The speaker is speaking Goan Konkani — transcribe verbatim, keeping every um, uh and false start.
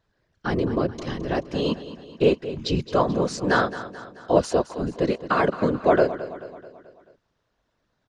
आनी मध्यान राती एक जितो मूस ना असो खंय तरी आडकून पडत.